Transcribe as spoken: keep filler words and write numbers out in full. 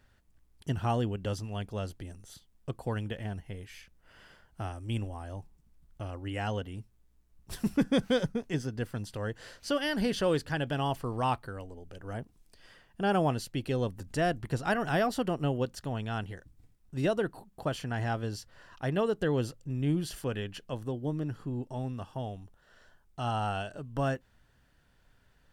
in Hollywood doesn't like lesbians, according to Anne Heche. Uh, meanwhile, uh, reality is a different story. So Anne Heche always kind of been off her rocker a little bit, right? And I don't want to speak ill of the dead because I don't. I also don't know what's going on here. The other qu- question I have is, I know that there was news footage of the woman who owned the home, uh, but